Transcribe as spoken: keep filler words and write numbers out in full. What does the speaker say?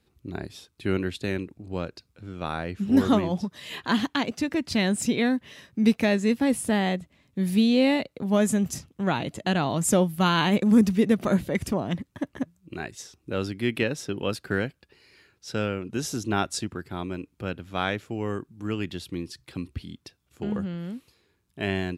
Nice. Do you understand what vie for no, means? No, I, I took a chance here because if I said vie wasn't right at all, so vie would be the perfect one. Nice. That was a good guess. It was correct. So this is not super common, but vie for really just means compete for. Mm-hmm. And